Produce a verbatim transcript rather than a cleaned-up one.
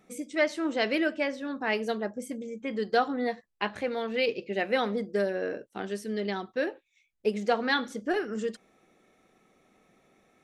Situation où j'avais l'occasion, par exemple, la possibilité de dormir après manger et que j'avais envie de enfin, je somnolais un peu et que je dormais un petit peu, je